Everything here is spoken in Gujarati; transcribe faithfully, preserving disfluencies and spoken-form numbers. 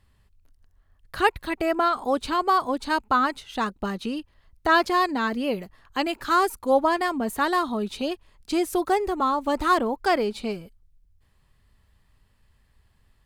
ખટખટેમાં ઓછામાં ઓછા પાંચ શાકભાજી, તાજા નારિયેળ અને ખાસ ગોવાના મસાલા હોય છે જે સુગંધમાં વધારો કરે છે.